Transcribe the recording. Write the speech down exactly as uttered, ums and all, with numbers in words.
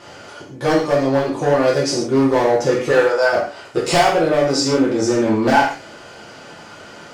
gunk on the one corner. I think some Glue Gun will take care of that. The cabinet on this unit is in immaculate